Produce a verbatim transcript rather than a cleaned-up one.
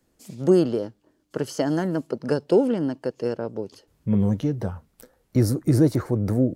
были профессионально подготовлены к этой работе? Многие, да. Из, из этих вот двух,